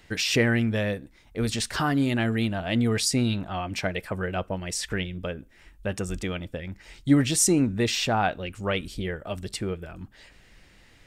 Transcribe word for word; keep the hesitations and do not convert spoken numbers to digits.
sharing that it was just Kanye and Irina, and you were seeing, oh, I'm trying to cover it up on my screen, but that doesn't do anything. You were just seeing this shot like right here of the two of them.